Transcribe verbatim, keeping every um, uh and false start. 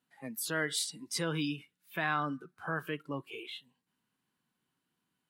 and searched until he found the perfect location.